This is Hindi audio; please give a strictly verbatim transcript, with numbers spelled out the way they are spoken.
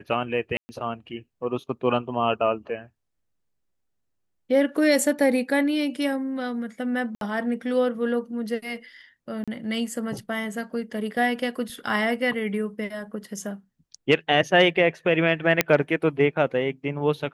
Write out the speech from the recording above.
पहचान लेते हैं इंसान की और उसको तुरंत मार डालते हैं। यार कोई ऐसा तरीका नहीं है कि हम अ, मतलब मैं बाहर निकलूं और वो लोग मुझे अ, न- नहीं समझ पाए? ऐसा कोई तरीका है क्या? कुछ आया क्या रेडियो पे या कुछ ऐसा? यार ऐसा एक एक्सपेरिमेंट मैंने करके तो देखा था। एक दिन वो शख्स